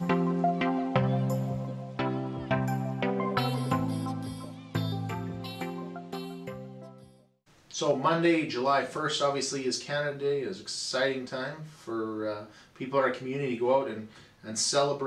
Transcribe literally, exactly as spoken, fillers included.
So Monday, July first, obviously, is Canada Day. It's an exciting time for uh, people in our community to go out and, and celebrate